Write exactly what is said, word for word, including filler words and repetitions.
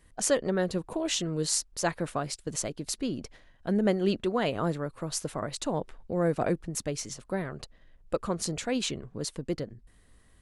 A certain amount of caution was sacrificed for the sake of speed, and the men leaped away either across the forest top or over open spaces of ground, but concentration was forbidden.